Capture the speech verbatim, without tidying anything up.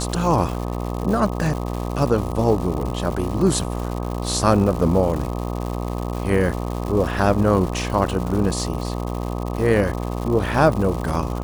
star, not that other vulgar one, shall be Lucifer, son of the morning. Here we will have no chartered lunacies. Here we will have no God.